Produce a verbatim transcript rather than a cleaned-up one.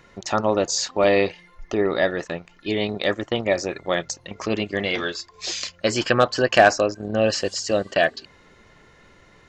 A tunnel its way through everything, eating everything as it went, including your neighbors. As you come up to the castle, notice it's still intact.